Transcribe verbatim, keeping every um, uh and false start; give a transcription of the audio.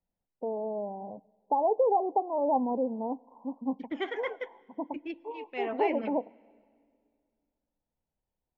Eh, Parece que igualito me voy a morir, ¿no? Sí, pero bueno,